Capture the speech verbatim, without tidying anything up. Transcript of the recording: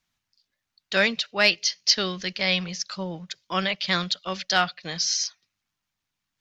Don't wait till the game is called on account of darkness.